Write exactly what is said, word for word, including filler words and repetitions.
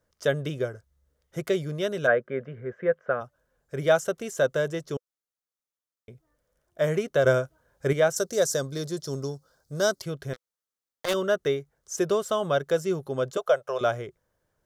चंडीगढ़ हिक यूनियन इलाइक़े जी हेसियत सां रियासती सतह जे चूंडनि में अहिड़ी तरह रियासती असम्बलीअ जूं चूंडूं न थियूं थियनि ऐं उन ते सिधो संओं मर्कज़ी हुकूमत जो कंट्रोल आहे।